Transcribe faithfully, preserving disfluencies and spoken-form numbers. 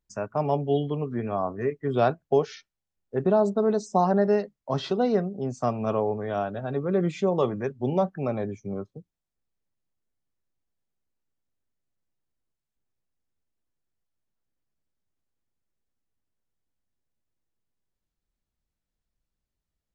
Mesela tamam buldunuz ünü abi. Güzel, hoş. E biraz da böyle sahnede aşılayın insanlara onu yani. Hani böyle bir şey olabilir. Bunun hakkında ne düşünüyorsun?